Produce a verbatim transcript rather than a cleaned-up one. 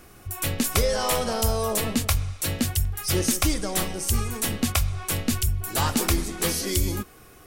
Get on up, just get on the scene, like a music machine.